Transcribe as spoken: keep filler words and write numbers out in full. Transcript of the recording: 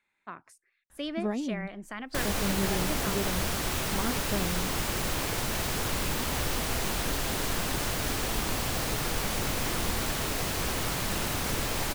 box. Save it, Brain. Share it, and sign up for our